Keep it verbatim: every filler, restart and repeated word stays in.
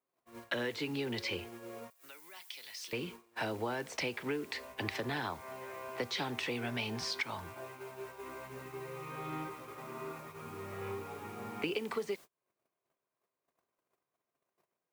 urging unity. Miraculously, her words take root, and for now, the Chantry remains strong. The Inquisition